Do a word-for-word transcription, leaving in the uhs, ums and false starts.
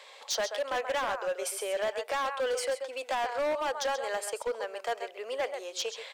cioè che malgrado avesse radicato le sue attività a Roma già nella seconda metà del duemiladieci,